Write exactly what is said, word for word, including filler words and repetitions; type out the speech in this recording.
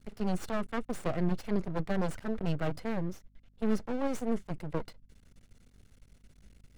acting as staff officer and lieutenant of a gunner's company by turns, he was always in the thick of it.